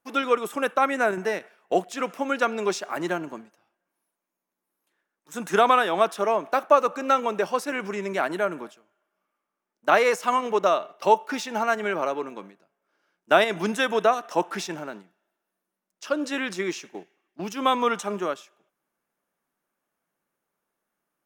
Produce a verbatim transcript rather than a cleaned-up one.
후들거리고 손에 땀이 나는데 억지로 폼을 잡는 것이 아니라는 겁니다. 무슨 드라마나 영화처럼 딱 봐도 끝난 건데 허세를 부리는 게 아니라는 거죠. 나의 상황보다 더 크신 하나님을 바라보는 겁니다. 나의 문제보다 더 크신 하나님, 천지를 지으시고 우주 만물을 창조하시고